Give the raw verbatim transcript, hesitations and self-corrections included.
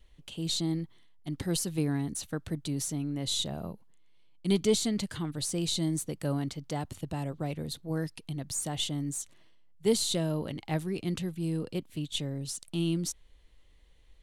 dedication, and perseverance for producing this show. In addition to conversations that go into depth about a writer's work and obsessions, this show and every interview it features aims